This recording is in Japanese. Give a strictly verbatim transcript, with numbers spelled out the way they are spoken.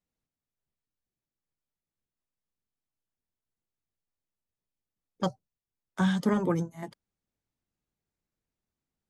たああ、トランポリンね。